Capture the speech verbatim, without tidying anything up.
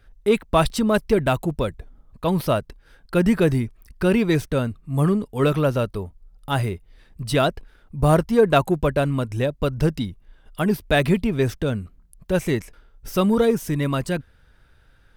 एक पाश्चिमात्य डाकूपट कंसात कधीकधी 'करी वेस्टर्न' म्हणून ओळखला जातो आहे, ज्यात भारतीय डाकूपटांमधल्या पद्धती आणि स्पॅघेटी वेस्टर्न तसेच समुराई सिनेमाच्या